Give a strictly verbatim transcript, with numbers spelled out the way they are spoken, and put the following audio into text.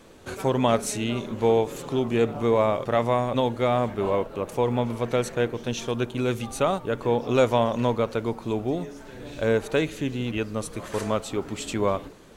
formacji, bo w klubie była prawa noga, była Platforma Obywatelska jako ten środek i Lewica jako lewa noga tego klubu. W tej chwili jedna z tych formacji opuściła